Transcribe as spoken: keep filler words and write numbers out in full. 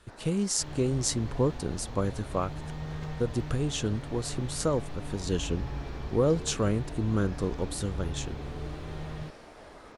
The case gains importance by the fact that the patient was himself a physician, well trained in mental observation.